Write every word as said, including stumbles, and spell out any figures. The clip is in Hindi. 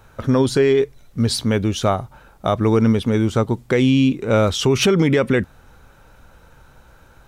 लखनऊ से मिस मेदुसा, आप लोगों ने मिस मेदुसा को कई आ, सोशल मीडिया प्लेट